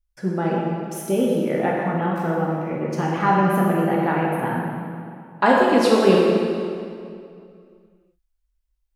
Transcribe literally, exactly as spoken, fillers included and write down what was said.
who might stay here at Cornell for a long period of time, having somebody that guides them? I think it's really